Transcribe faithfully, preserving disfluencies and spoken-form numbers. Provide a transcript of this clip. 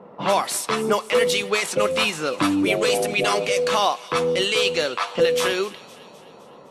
Horse, no energy waste, no diesel. We race and we don't get caught. Illegal, tell the truth.